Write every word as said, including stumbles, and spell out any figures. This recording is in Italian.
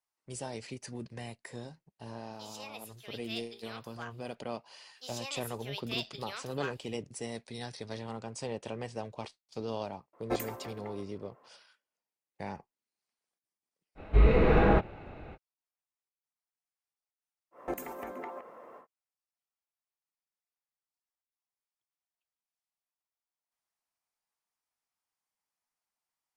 Mi sai, Fleetwood Mac, eh, Igiene e non vorrei Security, dire una io cosa non guarda, vera, però eh, Igiene e c'erano comunque Security, gruppi, ma io se non sbaglio guarda. anche i Led Zeppelin, altri facevano canzoni letteralmente da un quarto d'ora, quindici venti minuti, tipo. Eh.